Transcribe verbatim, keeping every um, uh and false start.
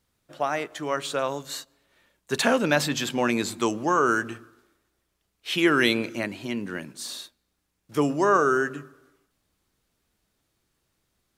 Apply it to ourselves. The title of the message this morning is The Word, Hearing and Hindrance. The Word,